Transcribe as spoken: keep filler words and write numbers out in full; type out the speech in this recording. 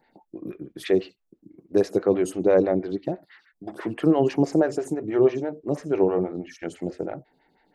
şey, destek alıyorsun değerlendirirken. Bu kültürün oluşması meselesinde biyolojinin nasıl bir rol oynadığını düşünüyorsun mesela?